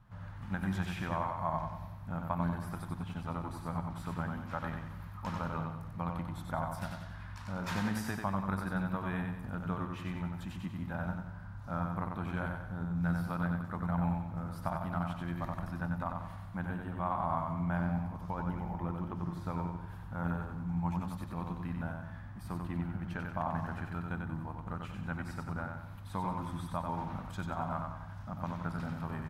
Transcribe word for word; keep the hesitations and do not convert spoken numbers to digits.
nevyřešila a pan ministr skutečně za dobu svého působení tady odvedl velký kus práce. Demisi panu prezidentovi doručím příští týden, protože dnes vzhledem k programu státní návštěvy pana prezidenta Medveděva a mému odpolednímu odletu do Bruselu možnosti tohoto týdne jsou tím vyčerpány, takže to je ten důvod, proč demise bude v souladu s ústavou předána panu prezidentovi